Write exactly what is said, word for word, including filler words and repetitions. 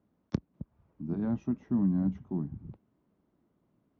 Да я шучу, не очкуй.